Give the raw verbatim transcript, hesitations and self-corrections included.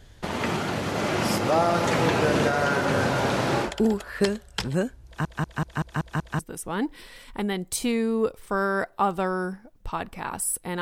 This one, and then two for other podcasts. And